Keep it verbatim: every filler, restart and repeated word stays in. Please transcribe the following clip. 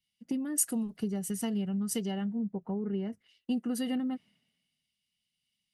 últimas como que ya se salieron, no sé, ya eran como un poco aburridas. Incluso yo no me